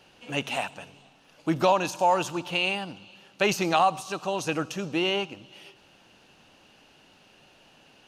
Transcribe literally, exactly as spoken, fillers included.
make happen. We've gone as far as we can, facing obstacles that are too big. And